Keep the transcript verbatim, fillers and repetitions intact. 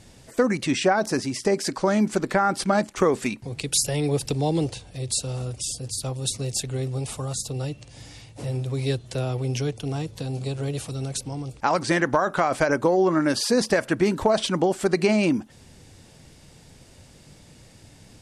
thirty-two shots as he stakes a claim for the Conn Smythe Trophy. We'll keep staying with the moment. It's, uh, it's, it's obviously it's a great win for us tonight. And we get uh, we enjoy tonight and get ready for the next moment. Alexander Barkov had a goal and an assist after being questionable for the game.